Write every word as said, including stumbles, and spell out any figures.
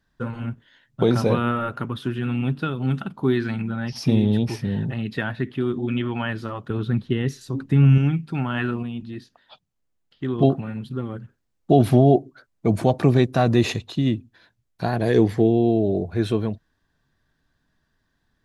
Então, Pois é, acaba, acaba surgindo muita, muita coisa ainda, né? Que, sim, tipo, a sim. gente acha que o, o nível mais alto é o Rank S, só que tem muito mais além disso. Que louco, Pô, mano, muito da hora. pô, vou, eu vou aproveitar, deixa aqui. Cara, eu vou resolver um